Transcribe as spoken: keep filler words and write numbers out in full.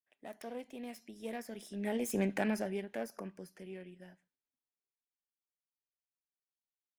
La torre tiene aspilleras originales y ventanas abiertas con posterioridad.